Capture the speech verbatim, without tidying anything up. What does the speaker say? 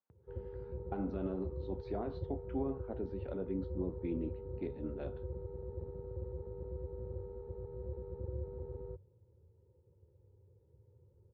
An seiner Sozialstruktur hatte sich allerdings nur wenig geändert.